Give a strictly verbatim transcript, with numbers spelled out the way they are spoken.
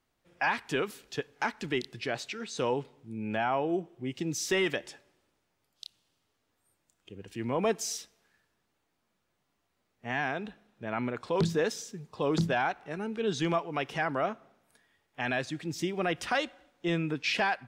active to activate the gesture, so now we can save it. Give it a few moments. And then I'm going to close this and close that, and I'm going to zoom out with my camera. And as you can see, when I type in the chat